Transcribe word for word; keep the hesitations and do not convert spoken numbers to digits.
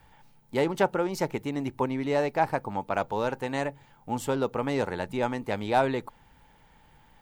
Y hay muchas provincias que tienen disponibilidad de caja como para poder tener un sueldo promedio relativamente amigable